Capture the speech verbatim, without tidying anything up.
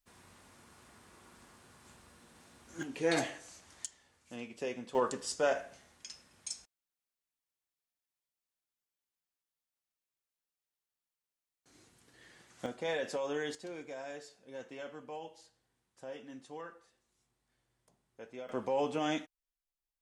Okay, then you can take and torque it to spec. Okay, that's all there is to it, guys. I got the upper bolts tightened and torqued. Got the upper ball joint